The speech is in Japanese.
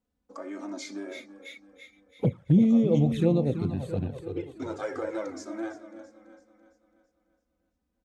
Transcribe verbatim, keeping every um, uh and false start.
とかいう話で、あ、ええ、あ、僕知らなかったです、それ。大きな大会になるんですよね。